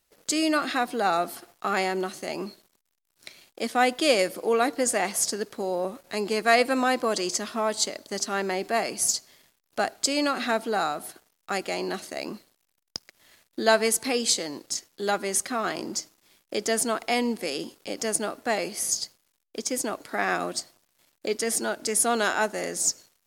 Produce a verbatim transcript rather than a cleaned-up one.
Do you not have love? I am nothing. If I give all I possess to the poor and give over my body to hardship that I may boast, but do not have love, I gain nothing. Love is patient, love is kind. It does not envy, it does not boast, it is not proud, it does not dishonor others,